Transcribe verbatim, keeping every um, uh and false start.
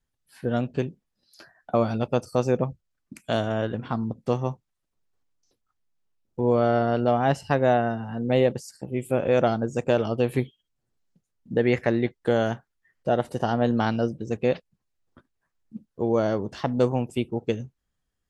فرانكل، أو علاقات خطرة آه لمحمد طه. ولو عايز حاجة علمية بس خفيفة، اقرا عن الذكاء العاطفي. ده بيخليك آه تعرف تتعامل مع الناس بذكاء و- وتحببهم فيك وكده.